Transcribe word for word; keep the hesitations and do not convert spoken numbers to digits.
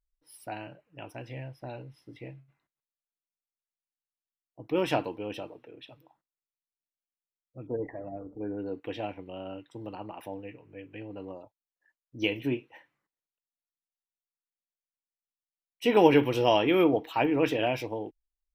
三两三千，三四千。哦，不用小抖，不用小抖，不用小抖。啊，对，开发，对对对，不像什么珠穆朗玛峰那种，没没有那么严峻。这个我就不知道了，因为我爬玉龙雪山的时候，